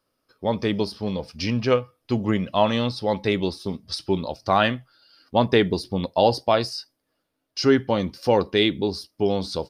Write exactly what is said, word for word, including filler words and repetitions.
one tablespoon of ginger, two green onions, one tablespoon of thyme, one tablespoon allspice, three point four tablespoons of